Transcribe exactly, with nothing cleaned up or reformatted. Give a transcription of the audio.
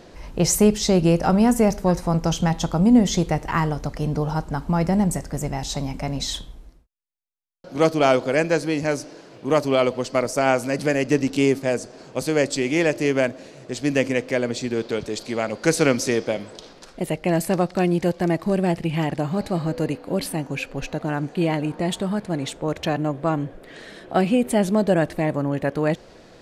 és szépségét, ami azért volt fontos, mert csak a minősített állatok indulhatnak majd a nemzetközi versenyeken is. Gratulálok a rendezvényhez, gratulálok most már a száznegyvenegyedik évhez a szövetség életében, és mindenkinek kellemes időtöltést kívánok. Köszönöm szépen! Ezekkel a szavakkal nyitotta meg Horváth Richárd a hatvanhatodik országos postagalamb kiállítást a hatvani sportcsarnokban. A hétszáz madarat felvonultató